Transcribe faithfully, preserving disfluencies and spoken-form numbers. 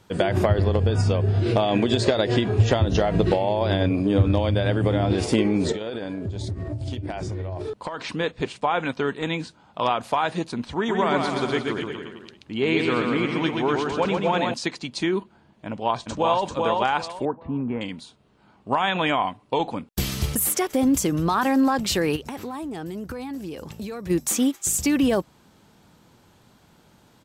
It backfires a little bit, so um, we just got to keep trying to drive the ball and, you know, knowing that everybody on this team is good and just keep passing it off. Clark Schmidt pitched five and a third innings, allowed five hits and three, three runs, runs for the victory. victory. The A's are a Major League worst twenty-one and sixty-two and have lost twelve of their last fourteen games. Ryan Leong, Oakland. Step into modern luxury at Langham in Grandview, your boutique studio.